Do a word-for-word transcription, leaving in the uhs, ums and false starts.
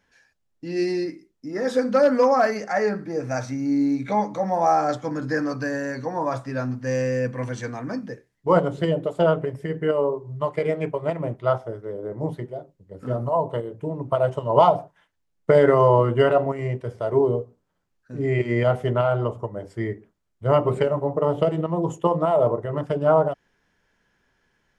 Y, y eso entonces luego ahí, ahí empiezas. ¿Y cómo, cómo vas convirtiéndote, cómo vas tirándote profesionalmente? Bueno, sí, entonces al principio no querían ni ponerme en clases de, de música, porque decían, no, que tú para eso no vas, pero yo era muy testarudo y al final los convencí. Yo me pusieron con un profesor y no me gustó nada, porque él me enseñaba